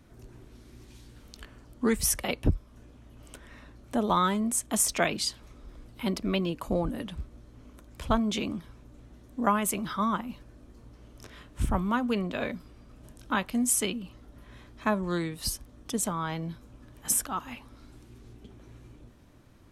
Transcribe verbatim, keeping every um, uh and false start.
Roofscape. The lines are straight and many-cornered, plunging, rising high. From my window, I can see how roofs design a sky.